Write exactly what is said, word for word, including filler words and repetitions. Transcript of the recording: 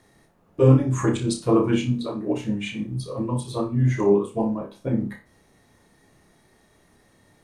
Burning fridges, televisions and washing machines are not as unusual as one might think.